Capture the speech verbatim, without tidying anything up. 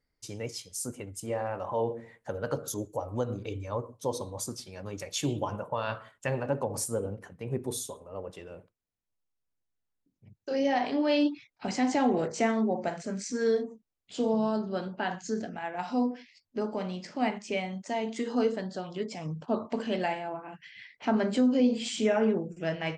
期内请四天假，然后可能那个主管问你，哎，你要做什么事情啊？那你讲去玩的话，这样那个公司的人肯定会不爽的了，我觉得。对呀，因为好像像我这样，我本身是做轮班制的嘛，然后如果你突然间在最后一分钟你就讲不不可以来了啊，他们就会需要有人来